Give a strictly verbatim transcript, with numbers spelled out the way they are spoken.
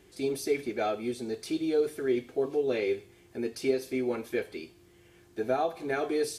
steam safety valve using the T D O three portable lathe and the T S V one fifty. The valve can now be